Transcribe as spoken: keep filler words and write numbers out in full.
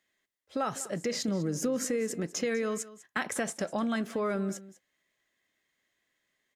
plus additional resources, materials, access to online forums,